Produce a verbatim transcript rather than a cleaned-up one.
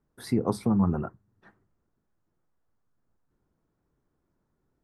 سي اصلا ولا لا؟